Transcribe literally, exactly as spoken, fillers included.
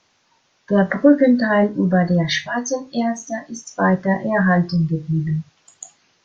Der Brückenteil über der Schwarzen Elster ist weiter erhalten geblieben.